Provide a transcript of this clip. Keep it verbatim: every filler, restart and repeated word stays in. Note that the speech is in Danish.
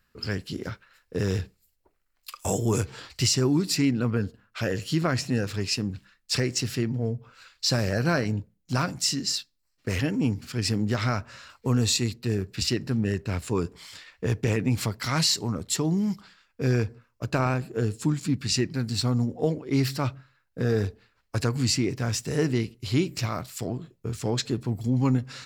reagere. Øh, og øh, det ser ud til, når man har allergivaccineret for eksempel tre til fem år, så er der en lang tids behandling. For eksempel, jeg har undersøgt øh, patienter med, der har fået øh, behandling for græs under tungen, øh, og der øh, fulgte vi patienterne så nogle år efter, øh, og der kunne vi se, at der er stadigvæk helt klart for, øh, forskel på grupperne.